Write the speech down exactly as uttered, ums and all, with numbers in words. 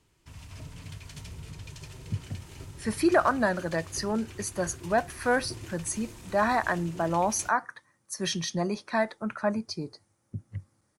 Für viele Online-Redaktionen ist das Web-First-Prinzip daher ein Balanceakt zwischen Schnelligkeit und Qualität.